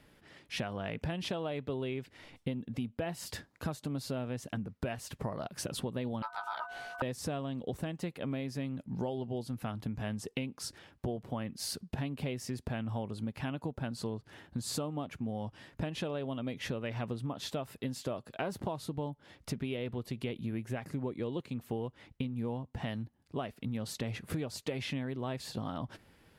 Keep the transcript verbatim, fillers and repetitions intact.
Chalet. Pen Chalet believe in the best customer service and the best products. That's what they want to provide. They're selling authentic, amazing rollables and fountain pens, inks, ballpoints, pen cases, pen holders, mechanical pencils, and so much more. Pen Chalet want to make sure they have as much stuff in stock as possible to be able to get you exactly what you're looking for in your pen life, in your station for your stationary lifestyle.